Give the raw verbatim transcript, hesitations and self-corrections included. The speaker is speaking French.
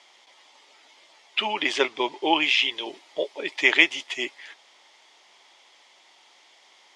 Tous les albums originaux ont été réédités.